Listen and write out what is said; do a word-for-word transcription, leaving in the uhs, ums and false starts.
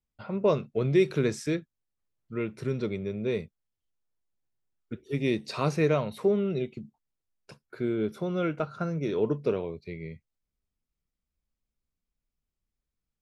한 번 원데이 클래스를 들은 적이 있는데 되게 자세랑 손 이렇게 딱 그 손을 딱 하는 게 어렵더라고요, 되게.